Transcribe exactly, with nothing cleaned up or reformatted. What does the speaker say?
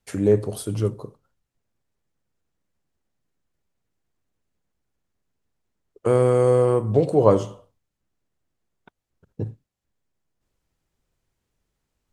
tu l'es pour ce job, quoi. Euh, bon courage.